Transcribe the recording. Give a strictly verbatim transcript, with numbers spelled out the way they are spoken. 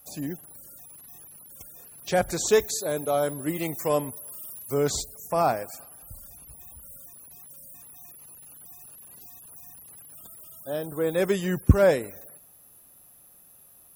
Matthew chapter six, and I'm reading from verse five. And whenever you pray,